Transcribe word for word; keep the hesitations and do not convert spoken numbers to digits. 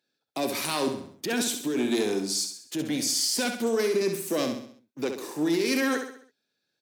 of how desperate it is to be separated from the Creator